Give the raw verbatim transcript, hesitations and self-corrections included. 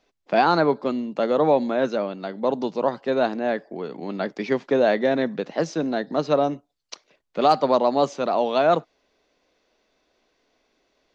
فيعني بتكون تجربة مميزة، وإنك برضو تروح كده هناك و... وإنك تشوف كده أجانب، بتحس إنك مثلا طلعت برا مصر أو غيرت